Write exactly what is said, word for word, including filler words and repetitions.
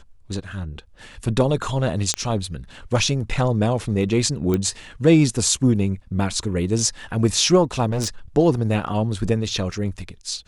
was at hand, for Don O'Connor and his tribesmen, rushing pell-mell from the adjacent woods, raised the swooning masqueraders, and with shrill clamours bore them in their arms within the sheltering thickets.